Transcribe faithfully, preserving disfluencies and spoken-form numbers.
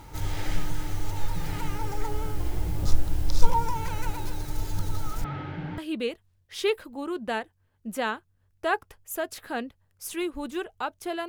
সাহিবের শিখ গুরুদ্বার, যা তখ্ত সচখন্ড শ্রী হুজুর আবচলন